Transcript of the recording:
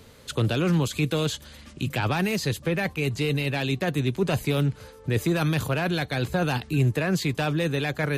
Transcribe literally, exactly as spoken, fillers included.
Contra los mosquitos, y Cabanes espera que Generalitat y Diputación decidan mejorar la calzada intransitable de la carretera